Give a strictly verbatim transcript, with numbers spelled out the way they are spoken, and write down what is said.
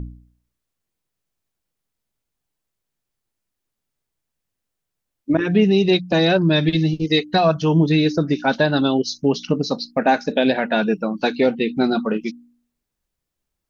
मैं भी नहीं देखता यार, मैं भी नहीं देखता, और जो मुझे ये सब दिखाता है ना, मैं उस पोस्ट को तो सबसे फटाक से पहले हटा देता हूँ ताकि और देखना ना पड़े।